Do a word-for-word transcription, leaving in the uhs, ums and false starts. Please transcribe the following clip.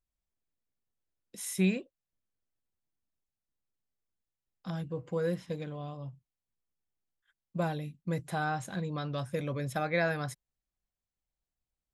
Sí, ay, pues puede ser que lo haga. Vale, me estás animando a hacerlo. Pensaba que era demasiado.